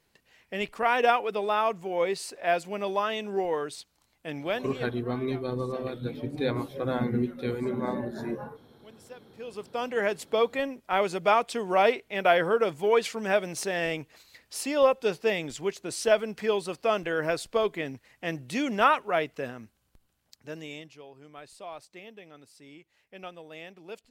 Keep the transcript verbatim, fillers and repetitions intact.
And he cried out with a loud voice, as when a lion roars. And when he had, when the seven peals of thunder had spoken, I was about to write, and I heard a voice from heaven saying, seal up the things which the seven peals of thunder have spoken, and do not write them. Then the angel whom I saw standing on the sea and on the land lift,